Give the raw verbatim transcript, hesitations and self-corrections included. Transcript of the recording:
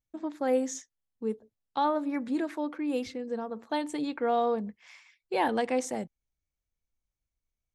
beautiful place with all of your beautiful creations and all the plants that you grow, and yeah, like I said